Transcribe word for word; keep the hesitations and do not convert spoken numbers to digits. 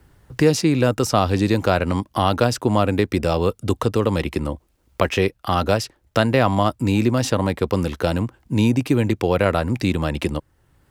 പ്രത്യാശയില്ലാത്ത സാഹചര്യം കാരണം ആകാശ് കുമാറിന്റെ പിതാവ് ദുഃഖത്തോടെ മരിക്കുന്നു, പക്ഷേ ആകാശ് തന്റെ അമ്മ നീലിമ ശർമ്മയ്ക്കൊപ്പം നിൽക്കാനും നീതിക്ക് വേണ്ടി പോരാടാനും തീരുമാനിക്കുന്നു.